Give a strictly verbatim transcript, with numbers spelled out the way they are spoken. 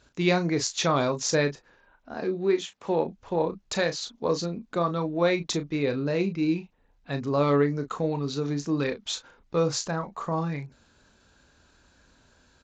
The youngest child said, "I wish poor, poor Tess wasn't gone away to be a lady," and lowering the corners of his lips burst out crying.